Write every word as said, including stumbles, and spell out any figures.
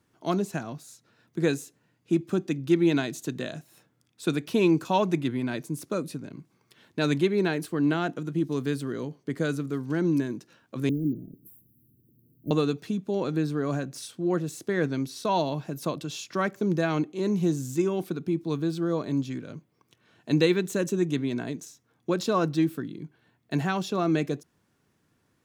on his house because he put the Gibeonites to death. So the king called the Gibeonites and spoke to them. Now the Gibeonites were not of the people of Israel because of the remnant of the Ammonites. Although the people of Israel had swore to spare them, Saul had sought to strike them down in his zeal for the people of Israel and Judah. And David said to the Gibeonites, "What shall I do for you? And how shall I make a